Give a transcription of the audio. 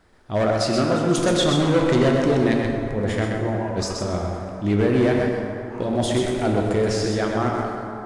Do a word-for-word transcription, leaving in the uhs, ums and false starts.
Ahora, si no nos gusta el sonido que ya tiene, por ejemplo, esta librería, podemos ir a lo que se llama